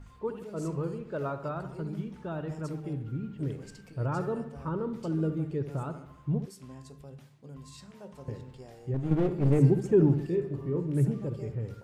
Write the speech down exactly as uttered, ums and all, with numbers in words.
कुछ अनुभवी कलाकार संगीत कार्यक्रम के बीच में रागम स्थानम पल्लवी के साथ मुख्य मैचों पर उन्होंने शानदार प्रदर्शन किया है, यदि वे इन्हें मुख्य रूप से उपयोग नहीं करते हैं।